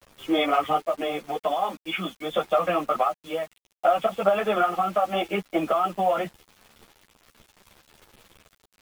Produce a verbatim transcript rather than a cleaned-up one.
इसमें इमरान खान साहब ने वो तमाम इशूज जो इस वक्त चल रहे हैं उन पर बात की है। सबसे पहले तो इमरान खान साहब ने इस इम्कान को और इस